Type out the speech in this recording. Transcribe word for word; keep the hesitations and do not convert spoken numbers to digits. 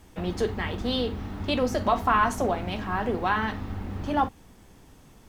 มีจุดไหนที่ที่รู้สึกว่าฟ้าสวยไหมคะหรือว่าที่เรา